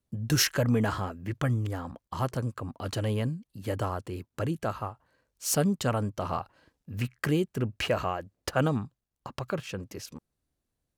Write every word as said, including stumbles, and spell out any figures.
दुष्कर्मिणः विपण्याम् आतङ्कम् अजनयन् यदा ते परितः सञ्चरन्तः विक्रेतृभ्यः धनम् अपकर्षन्ति स्म।